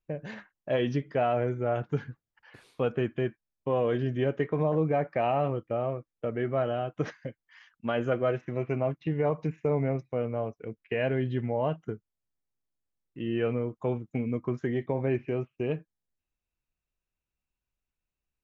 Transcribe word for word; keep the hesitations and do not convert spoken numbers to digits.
É ir de carro, exato. Pô, tem, tem, pô, hoje em dia tem como alugar carro e tal, tá bem barato. Mas agora, se você não tiver a opção mesmo, você fala, não, eu quero ir de moto e eu não, con- não consegui convencer você,